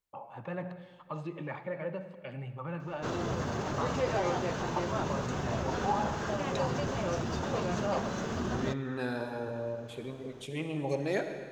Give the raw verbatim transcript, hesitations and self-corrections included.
اه ما بالك. قصدي اللي هحكي لك عليه ده في اغنيه، ما بالك بقى لو مع ذكريات يا فنان. اه. مين آه، شيرين شيرين المغنية؟